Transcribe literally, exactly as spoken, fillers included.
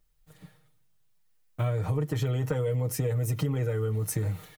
A hovoríte, že lietajú emócie. Medzi kým lietajú emócie?